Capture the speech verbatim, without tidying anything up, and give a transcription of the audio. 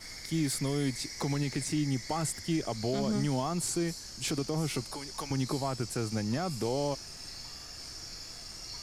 які існують комунікаційні пастки або uh-huh. нюанси щодо того, щоб комунікувати це знання до